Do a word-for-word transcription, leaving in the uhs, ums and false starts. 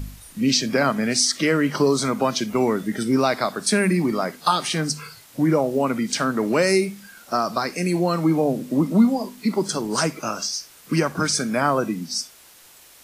niching down, man. It's scary closing a bunch of doors because we like opportunity, we like options. We don't want to be turned away uh, by anyone. We want we, we want people to like us. We are personalities.